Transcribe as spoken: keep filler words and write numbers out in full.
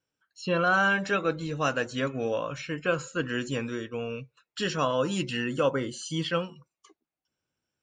显然这个计划的结果是这四支舰队中至少一支要被牺牲。